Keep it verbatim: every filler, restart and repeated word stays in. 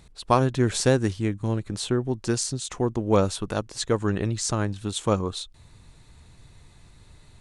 Spotted Deer said that he had gone a considerable distance toward the west without discovering any signs of his foes.